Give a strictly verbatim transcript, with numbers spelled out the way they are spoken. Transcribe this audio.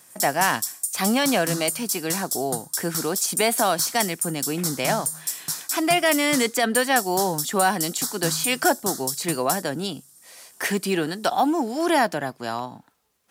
하다가 작년 여름에 퇴직을 하고 그 후로 집에서 시간을 보내고 있는데요. 한 달간은 늦잠도 자고 좋아하는 축구도 실컷 보고 즐거워하더니 그 뒤로는 너무 우울해하더라고요.